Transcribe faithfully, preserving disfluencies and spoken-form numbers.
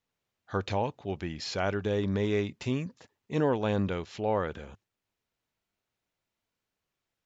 Her talk will be Saturday, May eighteenth in Orlando, Florida.